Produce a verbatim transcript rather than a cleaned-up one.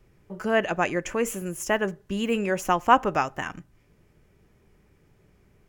good about your choices instead of beating yourself up about them.